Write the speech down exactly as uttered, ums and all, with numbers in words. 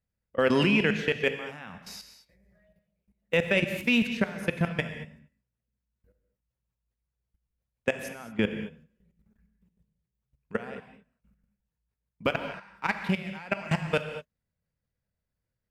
or leadership in my house. If a thief tries to come in, that's not good, right? But I, I can't, I don't have a